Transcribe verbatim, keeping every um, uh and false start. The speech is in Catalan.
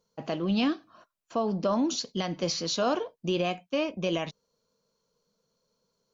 Catalunya fou doncs l'antecessor directe de l'Arxiu.